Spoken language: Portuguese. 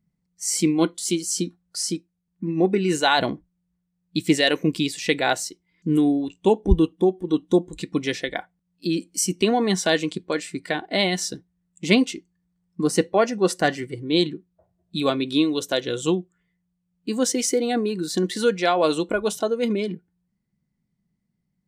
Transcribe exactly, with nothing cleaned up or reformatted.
se, se, se, se mobilizaram e fizeram com que isso chegasse no topo do topo do topo que podia chegar. E se tem uma mensagem que pode ficar, é essa. Gente, você pode gostar de vermelho e o amiguinho gostar de azul e vocês serem amigos. Você não precisa odiar o azul para gostar do vermelho.